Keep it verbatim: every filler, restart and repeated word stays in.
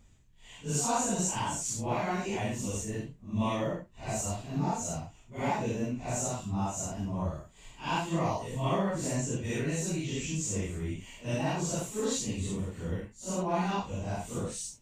The Sosthenes asks, why aren't the items listed Maror, Pesach, and Matzah, rather than Pesach, Matzah, and Maror? After all, if Maror represents the bitterness of Egyptian slavery, then that was the first thing to have occurred, so why not put that first?